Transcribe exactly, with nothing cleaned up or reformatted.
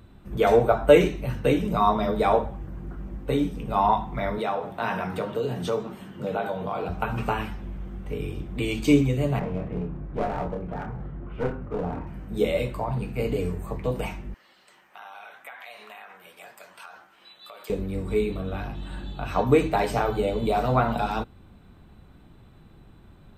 Dậu gặp Tý, Tý Ngọ Mẹo Dậu, Tý Ngọ Mẹo Dậu à, nằm trong tứ hành xung, người ta còn gọi là tam tai. Thì địa chi như thế này thì gia đạo tình cảm rất là dễ có những cái điều không tốt đẹp. À, các em nam nhẹ nhàng cẩn thận, coi chừng nhiều khi mà là không biết tại sao về ông vợ nó quăng ở